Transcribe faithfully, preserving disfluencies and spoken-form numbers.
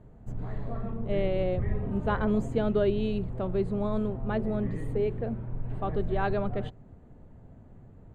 é, nos anunciando aí talvez um ano, mais um ano de seca. Falta de água é uma questão